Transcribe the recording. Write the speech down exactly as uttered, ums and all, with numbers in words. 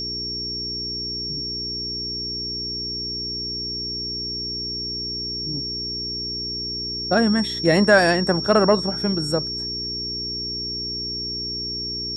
طيب ماشي، يعني انت انت مقرر برضه تروح فين بالظبط؟